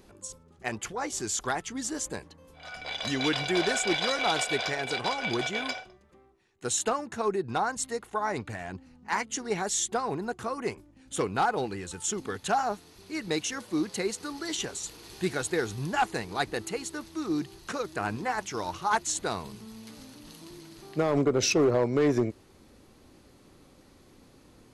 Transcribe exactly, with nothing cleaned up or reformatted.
and twice as scratch resistant. You wouldn't do this with your nonstick pans at home, would you? The stone-coated nonstick frying pan actually has stone in the coating. So not only is it super tough, it makes your food taste delicious, because there's nothing like the taste of food cooked on natural hot stone. Now I'm going to show you how amazing